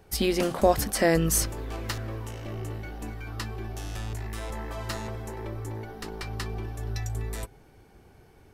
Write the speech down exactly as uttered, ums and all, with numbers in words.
using quarter turns.